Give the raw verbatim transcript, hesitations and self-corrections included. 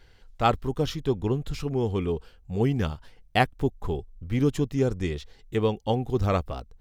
তার প্রকাশিত গ্রন্থসমূহ হল মইনা, একপক্ষ, বিরচতীয়ার দেশ এবং অঙ্ক ধারাপাত